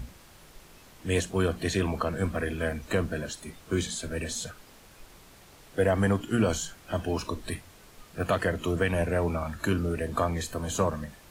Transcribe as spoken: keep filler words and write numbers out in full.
Mies pujotti silmukan ympärilleen kömpelösti pyisessä vedessä. Vedä minut ylös, hän puuskutti, ja takertui veneen reunaan kylmyyden kangistamin sormin.